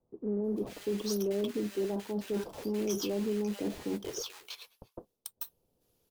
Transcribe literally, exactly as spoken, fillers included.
L'industrie du meuble, de la confection et de l'alimentation.